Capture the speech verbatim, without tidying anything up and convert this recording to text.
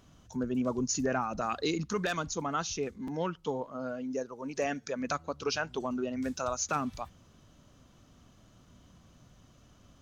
come veniva considerata, e il problema insomma nasce molto eh, indietro con i tempi, a metà quattrocento, quando viene inventata la stampa.